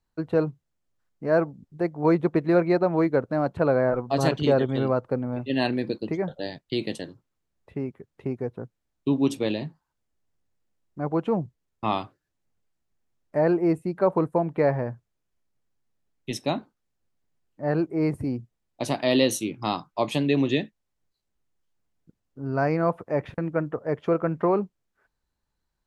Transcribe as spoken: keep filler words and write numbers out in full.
चल चल यार। देख वही जो पिछली बार किया था वही करते हैं, अच्छा लगा यार अच्छा भारत की ठीक है आर्मी चल। में बात करने में। इंडियन आर्मी पे कुछ ठीक है। पता है, ठीक है चल। ठीक है ठीक है चल। तू पूछ पहले। मैं पूछूं। हाँ। एल ए सी का फुल फॉर्म क्या है? किसका? एल ए सी। अच्छा एल एस सी, हाँ ऑप्शन दे मुझे। Line of action control, actual control,